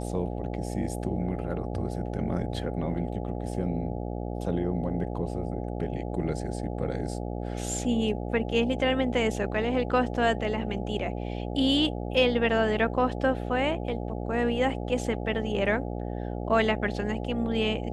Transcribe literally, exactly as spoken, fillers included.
pasó, porque sí estuvo muy raro todo ese tema de Chernobyl. Yo creo que sí han salido un buen de cosas de películas y así para eso. Sí, porque es literalmente eso, ¿cuál es el costo de las mentiras? Y el verdadero costo fue el poco de vidas que se perdieron o las personas que, murie-